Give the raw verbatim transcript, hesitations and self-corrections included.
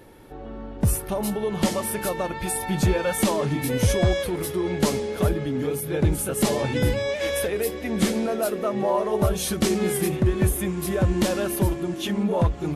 İstanbul'un havası kadar pis bir ciğere sahibim. Şu oturduğum bank kalbin, gözlerimse sahibim. Seyrettim cümlelerden var olan şu denizi. Delisin diyenlere sordum, kim bu aklın